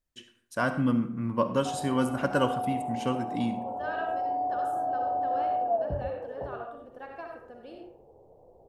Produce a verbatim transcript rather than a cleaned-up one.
ساعات ما ما بقدرش اشيل وزن حتى لو خفيف، مش شرط تقيل. تعرف ان انت اصلا لو انت واقف وبجد عدت رياضة على طول بترجع في التمرين.